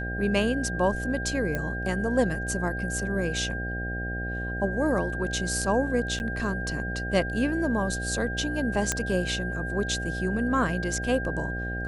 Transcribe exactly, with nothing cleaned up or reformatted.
remains both the material and the limits of our consideration. A world which is so rich in content that even the most searching investigation of which the human mind is capable